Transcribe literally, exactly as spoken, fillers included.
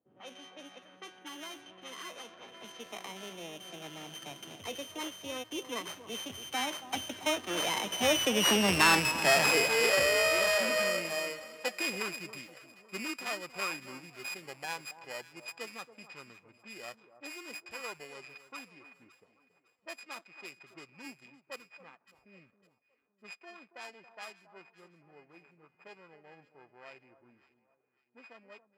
I just didn't expect my life to turn out like this. I see the early lyrics in your mom said it. I just want to feel deep now. You should start a support group. Yeah, I cursed as a single mom said. Okay, here's the deal. The new Tyler Perry movie, The Single Moms Club, which does not feature Miz Madea, isn't as terrible as his previous few films. That's not to say it's a good movie, but it's not painful. The story follows five diverse women who are raising their children alone for a variety of reasons. This, unlike